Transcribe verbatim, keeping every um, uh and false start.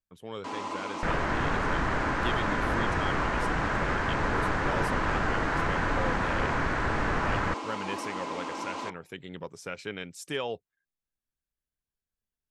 That's one of the things that is giving them free time to listen to in person, but also not having to spend all day like reminiscing over like a session or thinking about the session, and still